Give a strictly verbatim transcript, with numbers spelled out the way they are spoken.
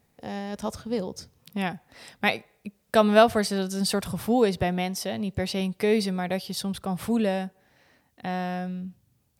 uh, het had gewild. Ja, maar ik, ik kan me wel voorstellen dat het een soort gevoel is bij mensen. Niet per se een keuze, maar dat je soms kan voelen... Um,